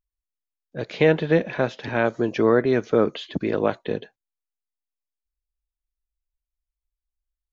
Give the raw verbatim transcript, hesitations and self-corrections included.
A candidate has to have majority of votes to be elected.